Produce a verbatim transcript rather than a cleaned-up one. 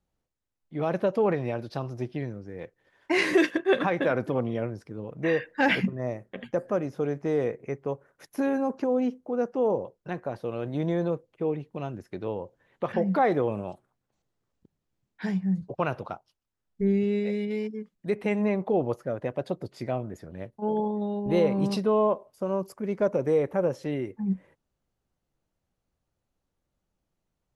言われた通りにやるとちゃんとできるので、書いてある通りにやるんですけど、で、はい、えっとね、やっぱりそれで、えっと、普通の強力粉だと、なんかその輸入の強力粉なんですけど、やっぱ北海道のお粉とか、はいはい、で、天然酵母を使うとやっぱちょっと違うんですよね。で、一度その作り方で、ただし、はい